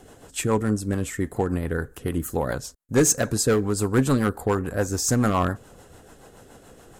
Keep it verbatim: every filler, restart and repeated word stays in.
Children's Ministry Coordinator Katie Flores. This episode was originally recorded as a seminar